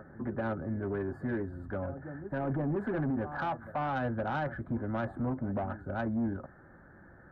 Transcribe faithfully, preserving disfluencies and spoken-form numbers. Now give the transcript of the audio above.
get down in the way the series is going. Now again, this is going to be the top five that I actually keep in my smoking box that I use